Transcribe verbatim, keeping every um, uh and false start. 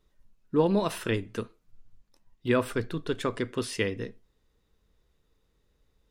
L'uomo ha freddo, gli offre tutto ciò che possiede.